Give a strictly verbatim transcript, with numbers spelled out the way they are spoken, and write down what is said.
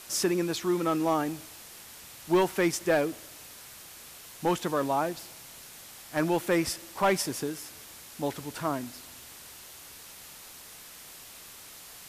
sitting in this room and online, will face doubt most of our lives, and will face crises multiple times.